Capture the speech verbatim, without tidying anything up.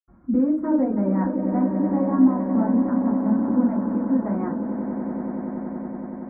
बे साजायनाया जायखिजाया मावख'आरि आफादजों गनायथि होजाया।